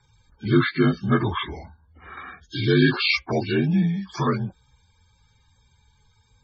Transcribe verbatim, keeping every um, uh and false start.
Ještě nedošlo. Jejich spojení, Frank.